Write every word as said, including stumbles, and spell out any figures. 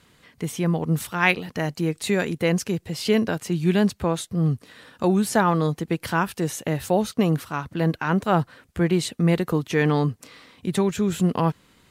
Det siger Morten Frejl, der er direktør i Danske Patienter til Jyllandsposten. Og udsagnet det bekræftes af forskning fra blandt andre British Medical Journal. I to tusind og